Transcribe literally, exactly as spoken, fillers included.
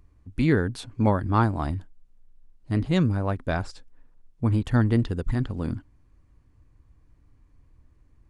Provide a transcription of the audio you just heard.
Beards more in my line, and him I like best when he turned into the pantaloon.